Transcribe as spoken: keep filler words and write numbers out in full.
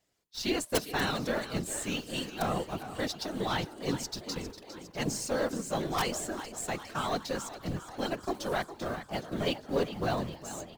She is the founder and C E O of Christian Life Institute and serves as a licensed psychologist and clinical director at Lakewood Wellness.